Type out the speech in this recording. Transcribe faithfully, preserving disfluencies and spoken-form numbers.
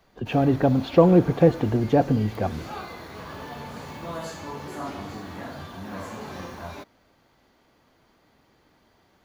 The Chinese government strongly protested to the Japanese government.